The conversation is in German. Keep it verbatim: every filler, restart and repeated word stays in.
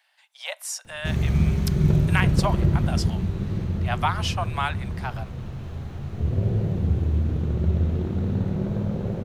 Jetzt, äh, im... Nein, sorry, andersrum. Er war schon mal in Quarantäne.